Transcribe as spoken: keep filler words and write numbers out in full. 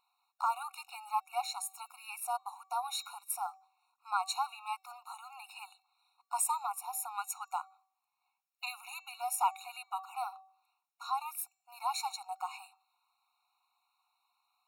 आरोग्य केंद्रातल्या शस्त्रक्रियेचा बहुतांश खर्च माझ्या विम्यातून भरून निघेल असा माझा समज होता. एवढी बिलं साठलेली बघणं फारच निराशाजनक आहे.